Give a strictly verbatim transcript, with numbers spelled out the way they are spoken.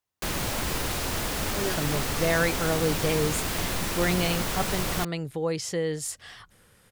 From the very early days, bringing up-and-coming voices